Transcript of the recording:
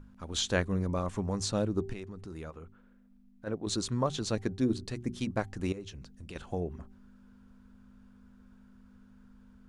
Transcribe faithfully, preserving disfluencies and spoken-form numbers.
I was staggering about from one side of the pavement to the other, and it was as much as I could do to take the key back to the agent and get home.